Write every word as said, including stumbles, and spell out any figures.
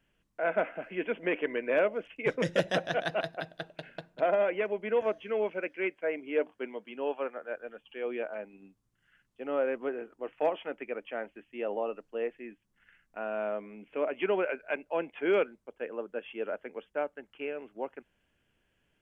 Uh, you're just making me nervous here. uh, yeah, we've been over. Do you know, we've had a great time here when we've been over in, in Australia, and you know, we're fortunate to get a chance to see a lot of the places. Um, so, you know, and on tour in particular this year, I think we're starting in Cairns, working